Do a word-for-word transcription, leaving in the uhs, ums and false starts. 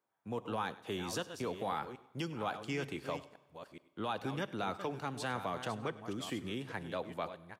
Một loại thì rất hiệu quả, nhưng loại kia thì không. Loại thứ nhất là không tham gia vào trong bất cứ suy nghĩ, hành động và